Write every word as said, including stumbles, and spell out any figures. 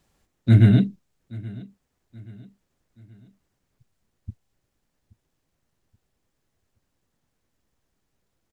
Uhum. Uhum. Uhum. Uhum.